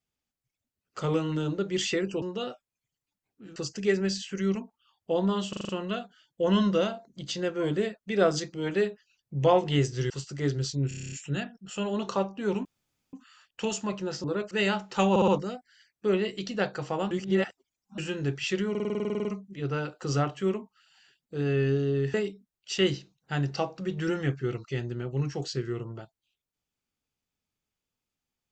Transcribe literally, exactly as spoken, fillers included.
kalınlığında bir şerit olduğunda fıstık ezmesi sürüyorum. Ondan sonra onun da içine böyle birazcık böyle bal gezdiriyorum fıstık ezmesinin üstüne. Sonra onu katlıyorum. Tost makinesi olarak veya tavada böyle iki dakika falan büyük bir yüzünde pişiriyorum ya da kızartıyorum. Ee, ve şey hani tatlı bir dürüm yapıyorum kendime. Bunu çok seviyorum ben.